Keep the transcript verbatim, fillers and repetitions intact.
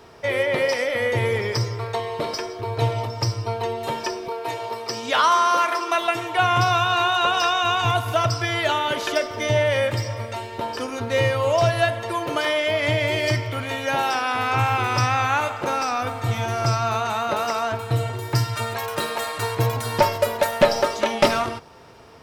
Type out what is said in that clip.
यार मलंगा सब आशके तुरदे ओ एक मैं टुरिया का क्या चीना